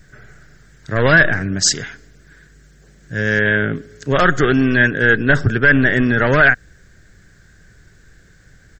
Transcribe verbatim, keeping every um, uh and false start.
روائع المسيح. وأرجو أن ناخد لبالنا أن روائع